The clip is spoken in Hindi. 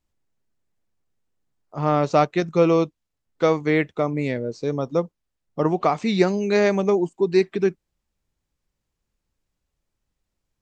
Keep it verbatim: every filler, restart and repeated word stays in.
हाँ, साकेत गहलोत का वेट कम ही है वैसे, मतलब। और वो काफी यंग है, मतलब उसको देख के तो।